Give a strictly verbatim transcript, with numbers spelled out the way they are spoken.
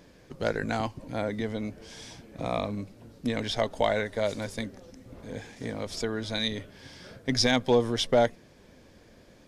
Better now, uh, given um, you know just how quiet it got, and I think uh, you know if there was any example of respect